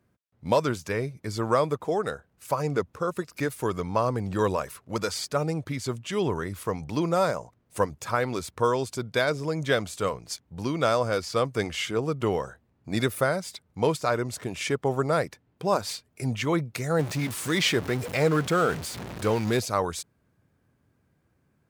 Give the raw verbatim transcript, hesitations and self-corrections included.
Mother's Day is around the corner. Find the perfect gift for the mom in your life with a stunning piece of jewelry from Blue Nile. From timeless pearls to dazzling gemstones, Blue Nile has something she'll adore. Need it fast? Most items can ship overnight. Plus, enjoy guaranteed free shipping and returns. Don't miss our